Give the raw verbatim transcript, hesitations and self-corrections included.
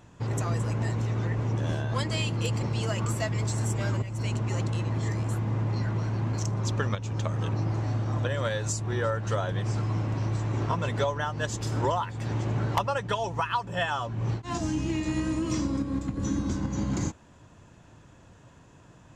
It's always like that in Denver. Yeah. One day it could be like seven inches of snow, the next day it could be like eighty degrees. It's pretty much retarded. But anyways, we are driving. I'm gonna go around this truck. I'm gonna go around him.